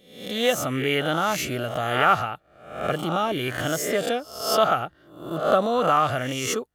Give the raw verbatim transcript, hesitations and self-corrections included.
संवेदनाशीलतायाः प्रतिमालेखनस्य च सः उत्तमोदाहरणेषु